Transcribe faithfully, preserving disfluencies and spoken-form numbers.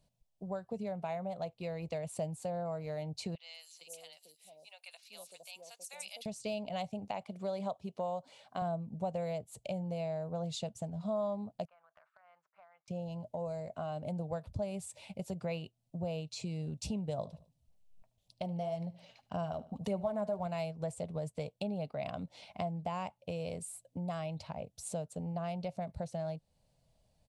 work with your environment like you're either a sensor or you're intuitive, so you kind of, you know, get a feel for things. So it's very interesting. And I think that could really help people, um, whether it's in their relationships in the home, again, with their friends, parenting, or um, in the workplace. It's a great way to team build. And then uh, the one other one I listed was the Enneagram, and that is nine types. So it's a nine different personality